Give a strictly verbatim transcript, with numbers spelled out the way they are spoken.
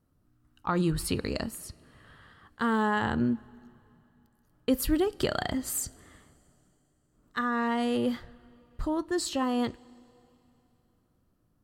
Are you serious? Um, it's ridiculous. I pulled this giant